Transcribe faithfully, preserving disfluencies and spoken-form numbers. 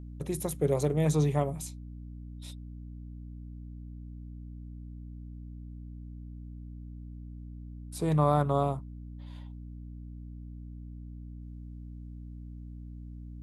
artistas, pero hacerme eso sí jamás. Sí, no da, no da.